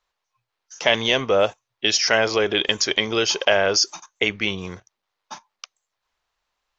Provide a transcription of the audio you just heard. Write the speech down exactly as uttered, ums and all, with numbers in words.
Kanyemba is translated into English as "a bean".